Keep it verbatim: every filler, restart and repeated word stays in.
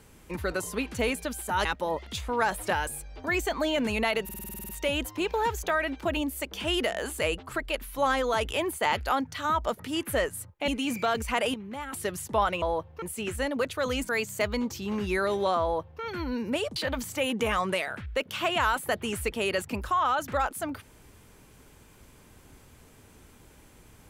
For the sweet taste of soggy apple, trust us. Recently in the United States, people have started putting cicadas, a cricket fly-like insect, on top of pizzas. And these bugs had a massive spawning season, which released for a seventeen-year lull. Hmm, maybe should have stayed down there. The chaos that these cicadas can cause brought some